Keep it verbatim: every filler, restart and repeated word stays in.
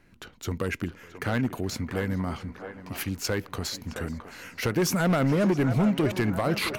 Zum Beispiel keine großen Pläne machen, die viel Zeit kosten können. Stattdessen einmal mehr mit dem Hund durch den Wald